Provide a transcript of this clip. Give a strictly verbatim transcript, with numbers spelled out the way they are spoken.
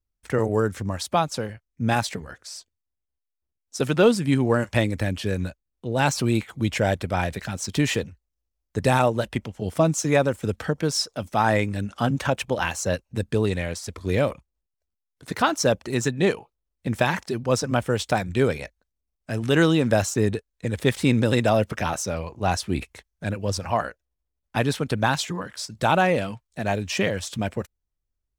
after a word from our sponsor, Masterworks. So for those of you who weren't paying attention, last week we tried to buy the Constitution. The DAO let people pool funds together for the purpose of buying an untouchable asset that billionaires typically own. But the concept isn't new. In fact, it wasn't my first time doing it. I literally invested in a fifteen million dollars Picasso last week, and it wasn't hard. I just went to masterworks dot io and added shares to my portfolio.